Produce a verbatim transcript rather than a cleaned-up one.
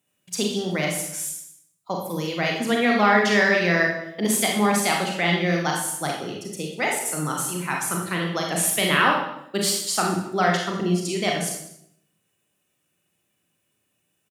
taking risks, hopefully, right? Because when you're larger, you're in a more established brand, you're less likely to take risks unless you have some kind of like a spin out, which some large companies do. They have a